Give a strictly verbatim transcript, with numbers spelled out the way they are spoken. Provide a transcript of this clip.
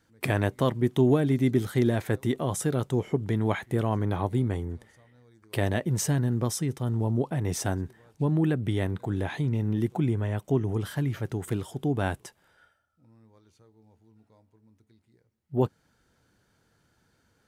كانت تربط والدي بالخلافة آصرة حب واحترام عظيمين. كان إنسانا بسيطا ومؤنسا وملبيا كل حين لكل ما يقوله الخليفة في الخطوبات. و